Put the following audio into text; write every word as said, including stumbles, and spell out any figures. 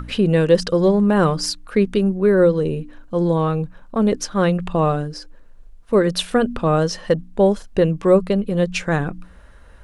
he noticed a little mouse creeping wearily along on its hind paws, for its front paws had both been broken in a trap.